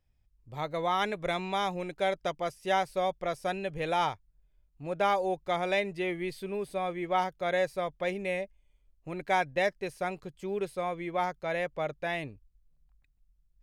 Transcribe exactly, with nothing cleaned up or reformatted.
भगवान ब्रह्मा हुनकर तपस्या सँ प्रसन्न भेलाह, मुदा ओ कहलनि जे विष्णु सँ विवाह करय सँ पहिने हुनका दैत्य शंखचूड़ सँ विवाह करय पड़तनि।